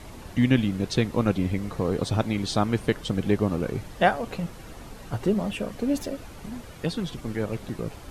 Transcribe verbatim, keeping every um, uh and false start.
dynelignende ting under din hængekøje, og så har den egentlig samme effekt som et lægunderlag. Ja, okay. Og det er meget sjovt, det vidste jeg ikke. Jeg synes, det fungerer rigtig godt.